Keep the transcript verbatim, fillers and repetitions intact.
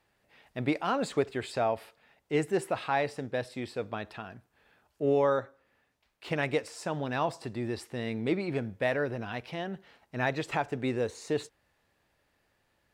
And be honest with yourself, is this the highest and best use of my time? Or can I get someone else to do this thing, maybe even better than I can, and I just have to be the assistant?